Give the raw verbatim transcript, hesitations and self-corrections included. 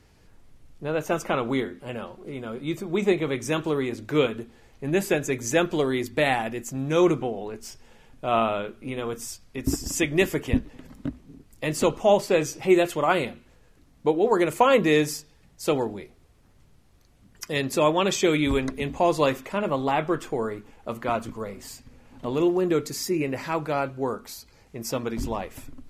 Now that sounds kind of weird, I know. You know, you th- we think of exemplary as good. In this sense, exemplary is bad. It's notable. It's, uh, you know, it's it's significant. And so Paul says, hey, that's what I am. But what we're going to find is, so are we. And so I want to show you in, in Paul's life kind of a laboratory of God's grace, a little window to see into how God works in somebody's life.